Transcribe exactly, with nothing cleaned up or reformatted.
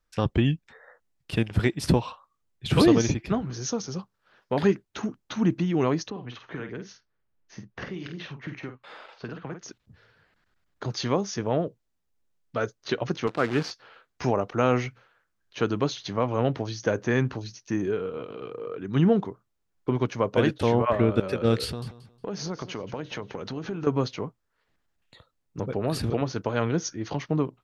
C'est un pays qui a une vraie histoire. Et je trouve ça Oui, c'est- magnifique. non, mais c'est ça, c'est ça. Bon, après, tous tous les pays ont leur histoire, mais je trouve que la Grèce, c'est très riche en culture. C'est-à-dire qu'en fait, quand tu y vas, c'est vraiment. Bah, tu- en fait, tu vas pas à Grèce pour la plage. Tu vas de base, tu y vas vraiment pour visiter Athènes, pour visiter euh, les monuments, quoi. Comme quand tu vas à Ouais, les Paris, tu vas. temples d'Athéna, tout euh, ça. Ouais, c'est ça, quand tu vas à Paris, tu vas pour la Tour Eiffel de base, tu vois. Donc Ouais, pour moi, c'est pour vrai. moi, c'est pareil en Grèce, et franchement,